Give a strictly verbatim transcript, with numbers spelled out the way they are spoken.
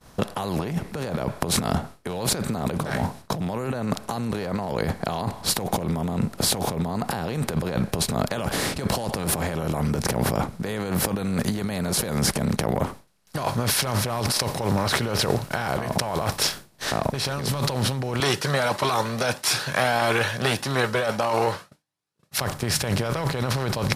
aldrig beredda på snö. Oavsett när det kommer. Kommer det den andra januari? Ja, stockholmaren, stockholmaren är inte beredd på snö. Eller, jag pratar väl för hela landet kanske. Det är väl för den gemene svensken kanske. Ja, men framförallt stockholmarna skulle jag tro. Ärligt ja. talat. Ja. Det känns som att de som bor lite mer på landet är lite mer beredda och faktiskt tänker att okej, okay, nu får vi ta ett